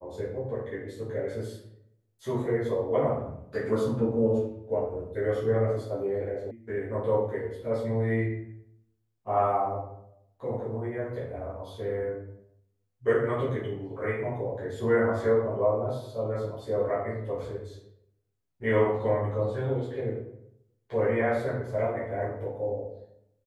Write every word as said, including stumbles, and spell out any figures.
consejo, porque he visto que a veces sufres o, bueno, te cuesta un poco cuando te veo subir a las escaleras y te noto que estás muy, ah, como que muy alterada, no sé, pero noto que tu ritmo como que sube demasiado cuando hablas, hablas demasiado rápido, entonces, digo, como mi consejo es que podrías empezar a dejar un poco.